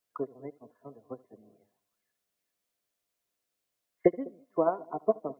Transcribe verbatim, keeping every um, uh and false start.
que l'on est en train de retenir. Ces deux histoires apportent un